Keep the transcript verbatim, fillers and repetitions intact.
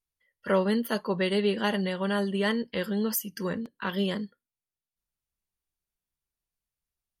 Proventzako bere bigarren egonaldian egingo zituen, agian.